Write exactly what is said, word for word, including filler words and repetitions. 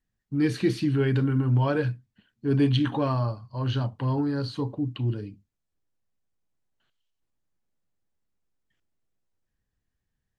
inesquecível aí da minha memória, eu dedico a- ao Japão e à sua cultura aí.